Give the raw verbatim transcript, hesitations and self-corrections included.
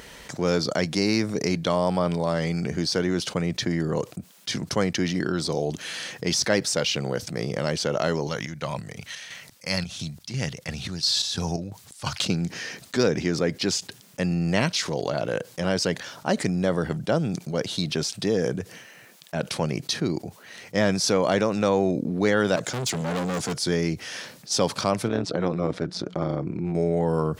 was I gave a Dom online who said he was twenty-two year old, twenty-two years old, a Skype session with me, and I said, I will let you Dom me. And he did, and he was so fucking good. He was like just a natural at it. And I was like, I could never have done what he just did at twenty-two. And so I don't know where that comes from. I don't know if it's a self-confidence. I don't know if it's um, more